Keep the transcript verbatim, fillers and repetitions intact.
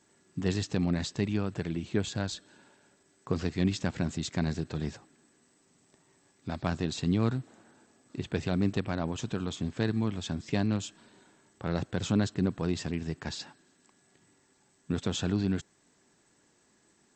desde este monasterio de religiosas concepcionistas franciscanas de Toledo. La paz del Señor, especialmente para vosotros los enfermos, los ancianos, para las personas que no podéis salir de casa. Nuestra salud y nuestra